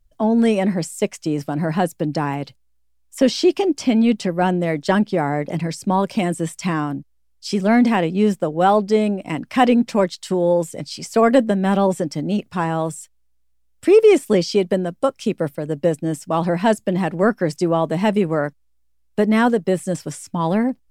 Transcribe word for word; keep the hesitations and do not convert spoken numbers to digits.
only in her sixties when her husband died. So she continued to run their junkyard in her small Kansas town. She learned how to use the welding and cutting torch tools, and she sorted the metals into neat piles. Previously, she had been the bookkeeper for the business while her husband had workers do all the heavy work. But now the business was smaller,